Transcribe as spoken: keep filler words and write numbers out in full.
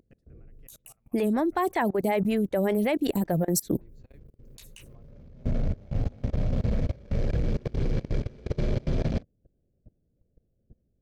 lemon fata guda biyu da wani rabi a gabansu.